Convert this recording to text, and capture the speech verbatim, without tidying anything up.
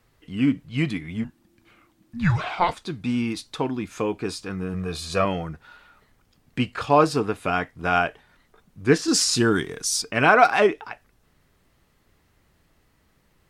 You you do. You you have to be totally focused and in this zone because of the fact that this is serious. And I don't I, I